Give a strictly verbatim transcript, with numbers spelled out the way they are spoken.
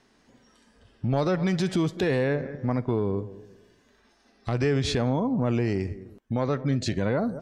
మొదటి నుంచి చూస్తే మనకు అదే విషయము మళ్ళీ మొదటి నుంచి కనుక